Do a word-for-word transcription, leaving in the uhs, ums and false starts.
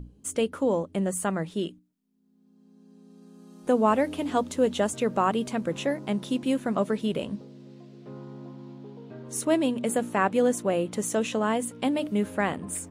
Stay cool in the summer heat. The water can help to adjust your body temperature and keep you from overheating. Swimming is a fabulous way to socialize and make new friends.